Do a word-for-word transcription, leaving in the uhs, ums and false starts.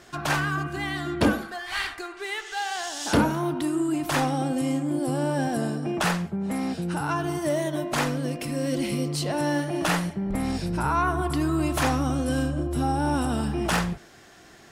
How do we fall in love? Harder than a bullet could hit ya. How do we fall apart?